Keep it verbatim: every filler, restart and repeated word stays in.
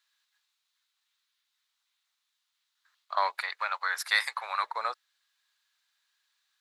Ok, bueno, pues es que como no conozco.